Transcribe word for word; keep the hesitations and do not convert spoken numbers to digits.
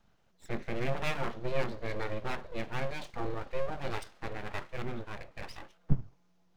Se celebra los días de Navidad y Reyes con motivo de las celebraciones religiosas.